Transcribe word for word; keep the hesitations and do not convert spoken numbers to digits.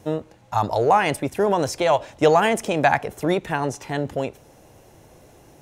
Um, Alliance, we threw them on the scale. The Alliance came back at three pounds, ten point